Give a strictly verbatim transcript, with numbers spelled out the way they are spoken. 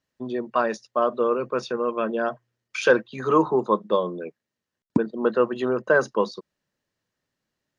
państwa do represjonowania wszelkich ruchów oddolnych. My, my to widzimy w ten sposób.